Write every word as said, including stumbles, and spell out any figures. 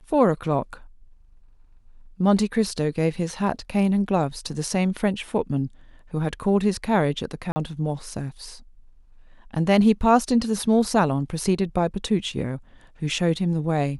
Four o'clock. Monte Cristo gave his hat, cane, and gloves to the same French footman who had called his carriage at the Count of Morcerf's, and then he passed into the small salon, preceded by Bertuccio, who showed him the way.